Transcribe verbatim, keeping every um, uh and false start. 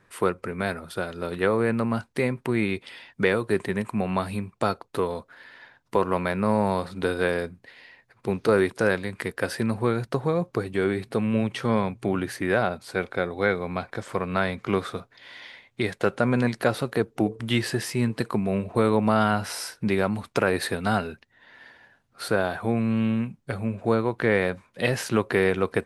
fue el primero. O sea, lo llevo viendo más tiempo y veo que tiene como más impacto, por lo menos desde el punto de vista de alguien que casi no juega estos juegos, pues yo he visto mucho publicidad cerca del juego, más que Fortnite incluso. Y está también el caso que P U B G se siente como un juego más, digamos, tradicional. O sea, es un, es un juego que es lo que, lo que